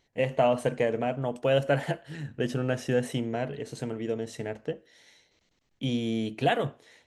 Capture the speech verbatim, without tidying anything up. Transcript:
He estado cerca del mar, no puedo estar, de hecho, en una ciudad sin mar, eso se me olvidó mencionarte. Y claro.